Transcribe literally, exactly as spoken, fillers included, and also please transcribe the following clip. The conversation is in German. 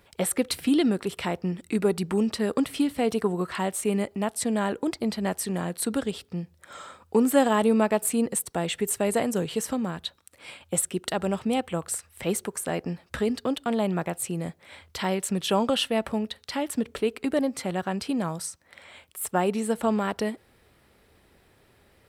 Es gibt viele Möglichkeiten, über die bunte und vielfältige Vokalszene national und international zu berichten. Unser Radiomagazin ist beispielsweise ein solches Format. Es gibt aber noch mehr Blogs, Facebook-Seiten, Print- und Online-Magazine, teils mit Genreschwerpunkt, teils mit Blick über den Tellerrand hinaus. Zwei dieser Formate